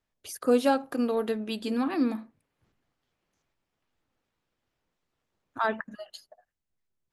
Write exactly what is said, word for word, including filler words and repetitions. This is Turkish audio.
Psikoloji hakkında orada bir bilgin var mı? Arkadaş.